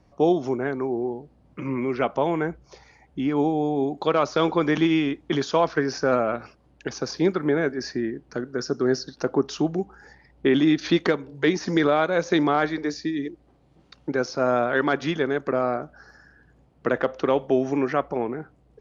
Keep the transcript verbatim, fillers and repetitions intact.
polvo, né, no, no Japão, né? E o coração, quando ele, ele sofre essa, essa síndrome, né, desse, dessa doença de Takotsubo, ele fica bem similar a essa imagem desse, dessa armadilha, né, para para capturar o polvo no Japão, né?